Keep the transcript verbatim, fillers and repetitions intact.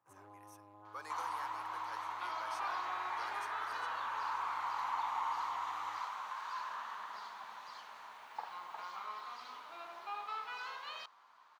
میرسه. با نگاهی عمیق به تجربه بشر، دانش پزشکی.